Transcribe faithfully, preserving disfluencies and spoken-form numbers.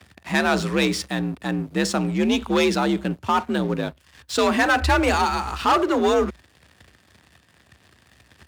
Hannah's race, and, and there's some unique ways how you can partner with her. So Hannah, tell me, uh, how did the world